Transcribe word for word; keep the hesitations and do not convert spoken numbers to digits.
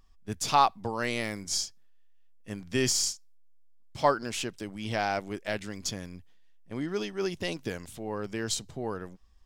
the top brands in this partnership that we have with Edrington. And we really, really thank them for their support of